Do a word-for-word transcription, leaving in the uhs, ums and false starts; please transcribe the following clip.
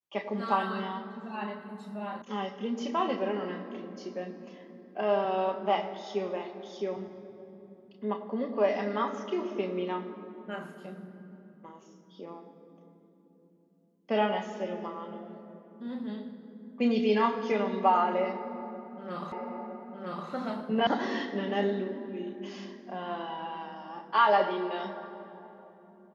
che No, no, è il accompagna. principale, è il principale. Ah, il principale però non è un principe. Uhm, vecchio, vecchio. Ma comunque è maschio o femmina? Maschio. Maschio. Però è un essere umano. Mh-mh. Quindi Pinocchio non vale. No, no. No, non è lui. Uhm, Aladdin.